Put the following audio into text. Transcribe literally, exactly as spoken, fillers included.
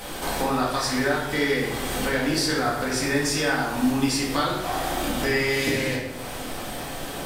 con la facilidad que realice la presidencia municipal de